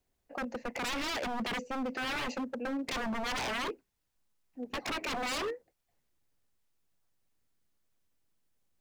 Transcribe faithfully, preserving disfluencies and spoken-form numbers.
كنت فاكراها المدرسين بتوعي عشان كلهم كانوا جمال قوي. وفاكرة كمان